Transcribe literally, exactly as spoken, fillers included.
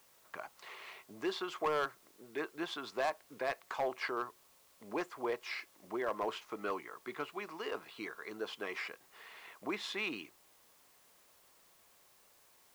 Okay. This is where, th this is that, that culture with which we are most familiar, because we live here in this nation. We see